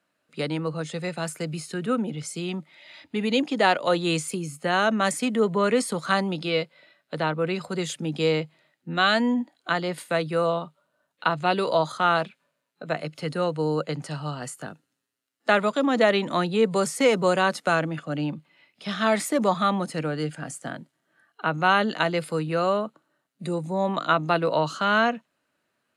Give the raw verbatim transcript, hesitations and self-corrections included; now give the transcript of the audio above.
یعنی مکاشفه فصل بیست و دو میرسیم، میبینیم که در آیه سیزده مسیح دوباره سخن میگه و درباره خودش میگه من الف و یا، اول و آخر و ابتدا و انتها هستم. در واقع ما در این آیه با سه عبارت برمیخوریم که هر سه با هم مترادف هستند. اول الف و یا، دوم اول و آخر